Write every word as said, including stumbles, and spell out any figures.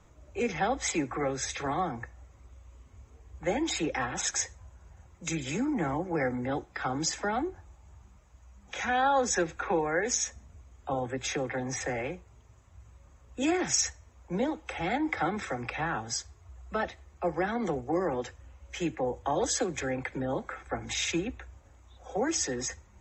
It helps you grow strong. Then she asks, do you know where milk comes from? Cows, of course, all the children say. Yes, milk can come from cows, but around the world, people also drink milk from sheep, horses,